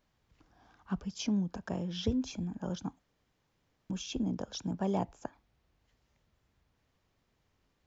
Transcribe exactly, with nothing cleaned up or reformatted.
а почему такая женщина должна мужчины должны валяться